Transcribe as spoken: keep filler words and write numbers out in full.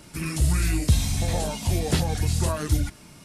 Be real, hardcore, homicidal.